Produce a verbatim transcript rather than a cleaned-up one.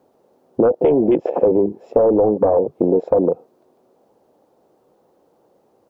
Nothing beats having Xiao Long Bao in the summer.